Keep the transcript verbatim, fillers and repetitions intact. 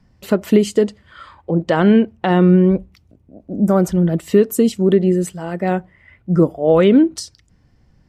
verpflichtet. Und dann ähm, neunzehnhundertvierzig wurde dieses Lager geräumt.